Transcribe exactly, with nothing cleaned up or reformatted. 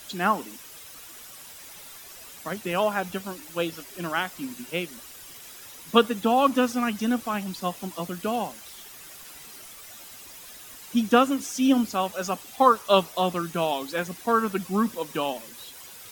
personality. Right? They all have different ways of interacting and behaving. But the dog doesn't identify himself from other dogs. He doesn't see himself as a part of other dogs, as a part of the group of dogs.